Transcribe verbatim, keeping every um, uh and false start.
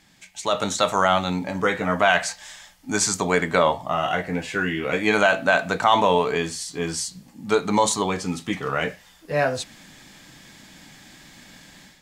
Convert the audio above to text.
schlepping stuff around and, and breaking our backs, this is the way to go. Uh, I can assure you. Uh, you know that that the combo is is the the most of the weight's in the speaker, right? Yeah.